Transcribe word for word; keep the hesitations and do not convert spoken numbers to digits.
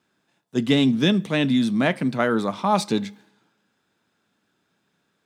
The gang then planned to use McIntyre as a hostage,